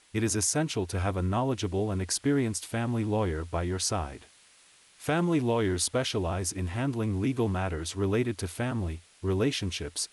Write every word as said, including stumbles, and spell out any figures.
it is essential to have a knowledgeable and experienced family lawyer by your side. Family lawyers specialize in handling legal matters related to family, relationships,